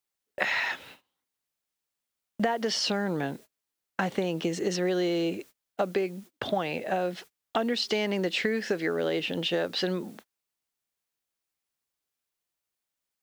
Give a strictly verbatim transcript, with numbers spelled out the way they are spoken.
that discernment, I think, is, is really a big point of understanding the truth of your relationships. And